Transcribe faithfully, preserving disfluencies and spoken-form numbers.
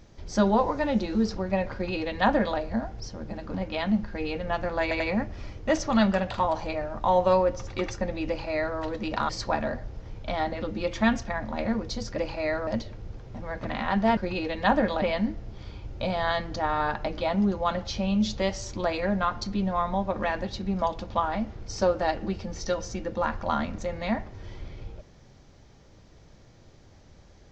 So what we're going to do is we're going to create another layer. So we're going to go again and create another layer. This one I'm going to call hair, although it's it's going to be the hair or the uh, sweater, and it'll be a transparent layer, which is good hair. And we're going to add that. Create another layer in, and uh, again we want to change this layer not to be normal, but rather to be multiply, so that we can still see the black lines in there.